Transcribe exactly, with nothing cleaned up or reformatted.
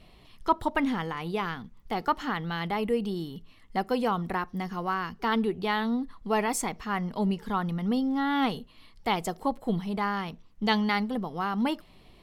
ก็พบปัญหาหลายอย่างแต่ก็ผ่านมาได้ด้วยดีแล้วก็ยอมรับนะคะว่าการหยุดยั้งไวรัสสายพันธุ์โอมิครอนเนี่ยมันไม่ง่ายแต่จะควบคุมให้ได้ดังนั้นก็เลยบอกว่าไม่